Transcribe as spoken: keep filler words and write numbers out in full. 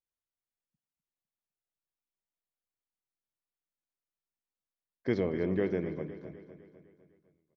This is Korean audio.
그죠? 연결되는 거니까.